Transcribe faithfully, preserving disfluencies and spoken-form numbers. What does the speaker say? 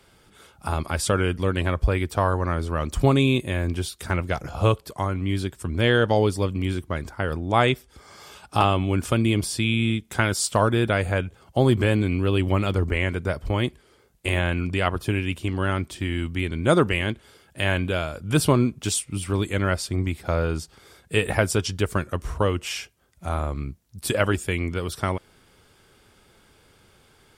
Um, I started learning how to play guitar when I was around twenty and just kind of got hooked on music from there. I've always loved music my entire life. Um, when Fun D M C kind of started, I had only been in really one other band at that point, and the opportunity came around to be in another band. And uh, this one just was really interesting because it had such a different approach um, to everything that was kind of like